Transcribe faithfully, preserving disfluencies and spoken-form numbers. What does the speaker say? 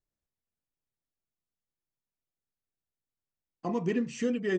Ama benim şöyle bir